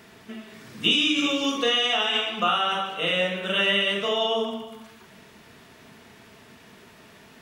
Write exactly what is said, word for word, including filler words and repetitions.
Digute hainbat enredo